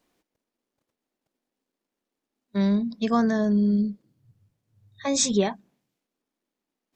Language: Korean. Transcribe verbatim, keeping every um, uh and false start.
음, 이거는 한식이야?